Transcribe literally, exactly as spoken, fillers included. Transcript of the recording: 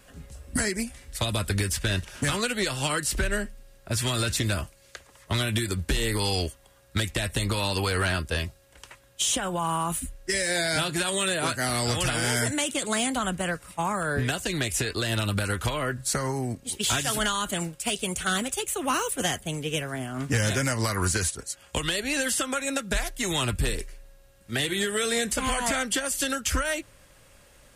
Maybe. It's all about the good spin. Yeah. I'm going to be a hard spinner. I just want to let you know. I'm going to do the big old, make that thing go all the way around thing. Show off. Yeah. No, because I want to. I, I want to. Doesn't make it land on a better card. Nothing makes it land on a better card. So you should be showing just, off and taking time. It takes a while for that thing to get around. Yeah, yeah, it doesn't have a lot of resistance. Or maybe there's somebody in the back you want to pick. Maybe you're really into part-time Justin or Trey.